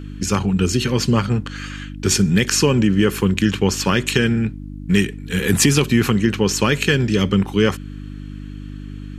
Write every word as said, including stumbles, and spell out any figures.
die Sache unter sich ausmachen. Das sind Nexon, die wir von Guild Wars zwei kennen. Nee, N C Soft, die wir von Guild Wars zwei kennen, die aber in Korea